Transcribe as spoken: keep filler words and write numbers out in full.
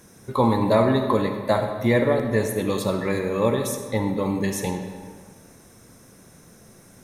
Es recomendable colectar tierra desde los alrededores en donde se encuentre.